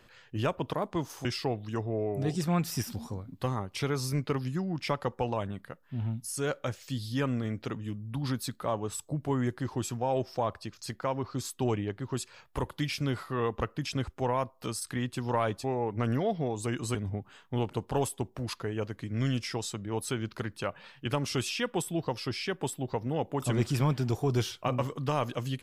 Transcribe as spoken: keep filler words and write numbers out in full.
І я потрапив, йшов в його... В якийсь момент всі слухали. Так, через інтерв'ю Чака Паланіка. Угу. Це офігенне інтерв'ю, дуже цікаве, з купою якихось вау-фактів, цікавих історій, якихось практичних, практичних порад з Creative Writing. На нього, за Зингу, ну, тобто просто пушка, і я такий, ну нічого собі, оце відкриття. І там щось ще послухав, щось ще послухав, ну а потім... А в якийсь момент ти доходиш... А, а, да, а в